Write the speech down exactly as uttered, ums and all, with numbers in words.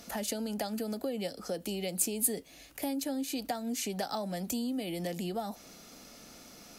他生命当中的贵人和第一任妻子，堪称是当时的澳门第一美人的黎万